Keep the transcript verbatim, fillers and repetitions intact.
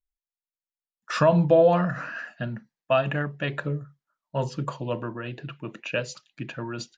Trumbauer and Beiderbecke also collaborated with jazz guitarist